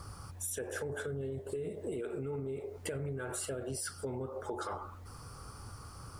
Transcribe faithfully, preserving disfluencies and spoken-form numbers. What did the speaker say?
Cette fonctionnalité est nommée Terminal Service Remote Program.